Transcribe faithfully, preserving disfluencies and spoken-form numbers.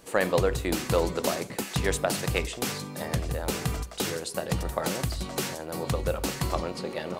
frame builder to build the bike to your specifications and um, to your aesthetic requirements, and then we'll build it up with components again